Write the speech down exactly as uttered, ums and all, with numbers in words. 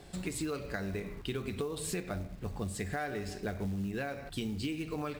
que he sido alcalde, quiero que todos sepan, los concejales, la comunidad, quien llegue como alcalde,